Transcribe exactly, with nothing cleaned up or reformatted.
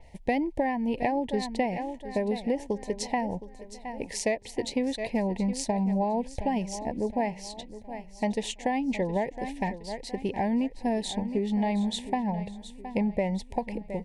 Of Ben Brown the elder's death there was little to tell, except that he was killed in some wild place at the west, and a stranger wrote the fact to the only person whose name was found in Ben's pocketbook.